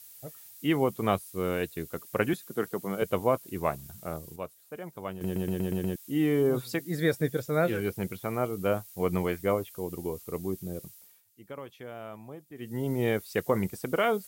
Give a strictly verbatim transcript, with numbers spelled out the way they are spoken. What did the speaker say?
Так. И вот у нас э, эти, как продюсеры, которых я упомянул, это Влад и Ваня. Э, Влад Слесаренко, Ваня... И все... Известные персонажи. Известные персонажи, да. У одного есть галочка, у другого скоро будет, наверное. И, короче, мы перед ними все комики собираются,